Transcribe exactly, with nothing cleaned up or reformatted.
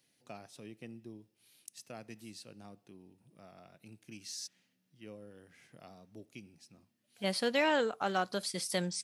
So you can do strategies on how to uh, increase your uh, bookings. No? Yeah, so there are a lot of systems